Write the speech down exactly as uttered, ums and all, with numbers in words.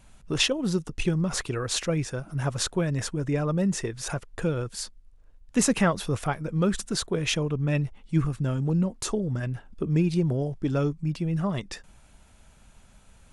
The shoulders of the pure muscular are straighter and have a squareness where the alimentives have curves. This accounts for the fact that most of the square-shouldered men you have known were not tall men, but medium or below medium in height.